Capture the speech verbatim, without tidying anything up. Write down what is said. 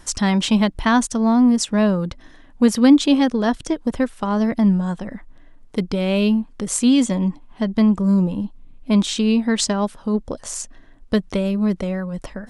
last time she had passed along this road was when she had left it with her father and mother. The day, the season, had been gloomy, and she herself hopeless, but they were there with her.